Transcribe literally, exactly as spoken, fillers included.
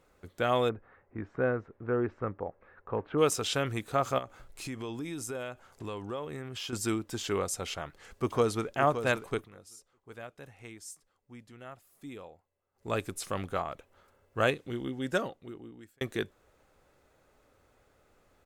Daled, he says, very simple. Kol Teshuas Hashem hikacha ki b'li lo ro'im shezu Teshuas Hashem. Because without because that quickness, without that haste, we do not feel like it's from God, right? We we, we don't. We, we we think it.